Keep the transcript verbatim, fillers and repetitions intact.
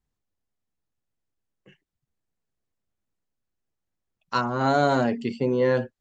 Ah, qué genial.